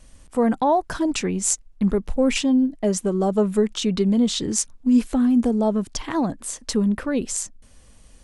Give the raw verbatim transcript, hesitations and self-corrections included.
For in all countries, in proportion as the love of virtue diminishes, we find the love of talents to increase.